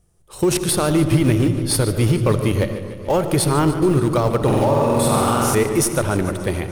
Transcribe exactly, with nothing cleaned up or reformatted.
خشک سالی بھی نہیں، سردی ہی پڑتی ہے، اور کسان ان رکاوٹوں اور نقصانات سے اس طرح نمٹتے ہیں۔